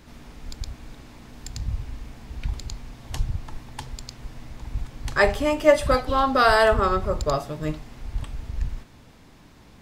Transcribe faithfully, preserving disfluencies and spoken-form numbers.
I can't catch Pokemon, but I don't have my Pokeballs with me.